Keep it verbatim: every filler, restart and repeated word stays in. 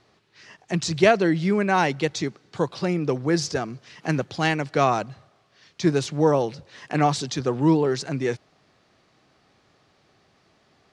And together, you and I get to proclaim the wisdom and the plan of God to this world and also to the rulers and the